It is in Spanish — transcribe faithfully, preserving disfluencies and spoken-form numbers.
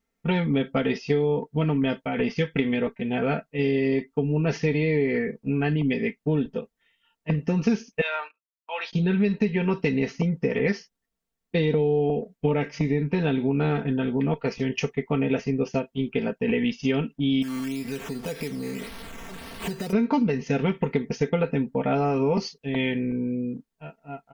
Hombre, me pareció, bueno, me apareció primero que nada eh, como una serie, un anime de culto. Entonces, eh, originalmente yo no tenía ese interés, pero por accidente en alguna, en alguna ocasión choqué con él haciendo zapping en la televisión y resulta que me, me tardó en convencerme porque empecé con la temporada dos en, a- a-